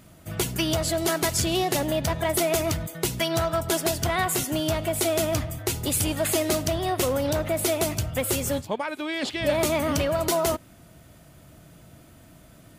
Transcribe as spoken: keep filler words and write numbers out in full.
Viajo na batida, me dá prazer. Vem logo pros meus braços me aquecer. E se você não vem, eu vou enlouquecer. Preciso de... Romário do Whisky. Yeah, meu amor.